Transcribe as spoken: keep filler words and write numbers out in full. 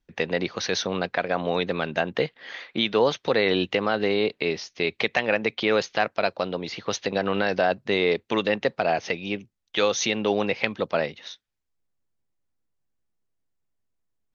tener hijos es una carga muy demandante. Y dos, por el tema de este, qué tan grande quiero estar para cuando mis hijos tengan una edad de prudente para seguir yo siendo un ejemplo para ellos.